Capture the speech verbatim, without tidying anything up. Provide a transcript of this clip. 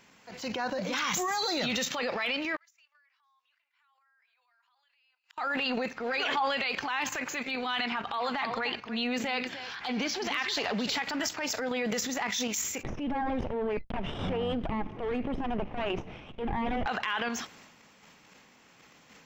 together. It's yes. brilliant. You just plug it right into your receiver at home. You can power your holiday party with great holiday classics if you want and have all of that all great, that great music. music. And this was this actually, was actually, we checked on this price earlier, this was actually sixty dollars earlier. We have shaved off thirty percent of the price in honor of Adam's